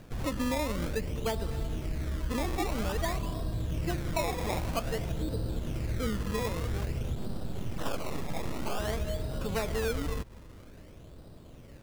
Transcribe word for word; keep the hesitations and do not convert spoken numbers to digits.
His name was Weathers. Didn't you know that? Your father of the sea in war. Gregory?